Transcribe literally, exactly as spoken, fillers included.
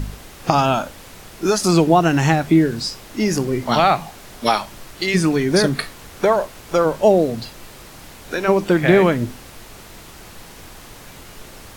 Uh, this is a one and a half years. Easily. Wow. Wow. wow. Easily. They're, Some... they're, they're old. They know what they're okay. doing.